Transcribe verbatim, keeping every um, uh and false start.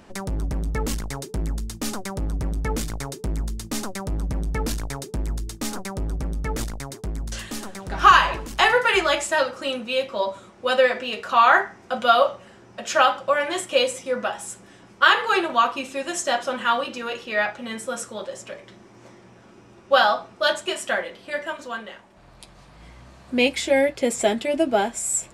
Hi! Everybody likes to have a clean vehicle, whether it be a car, a boat, a truck, or in this case, your bus. I'm going to walk you through the steps on how we do it here at Peninsula School District. Well, let's get started. Here comes one now. Make sure to center the bus